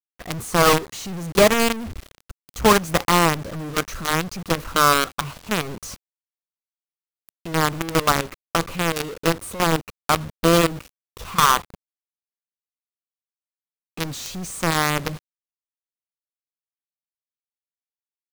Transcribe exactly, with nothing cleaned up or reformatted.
And so she was getting towards the end, and we were trying to give her a hint, and we were like, okay, it's like a big cat. And she said,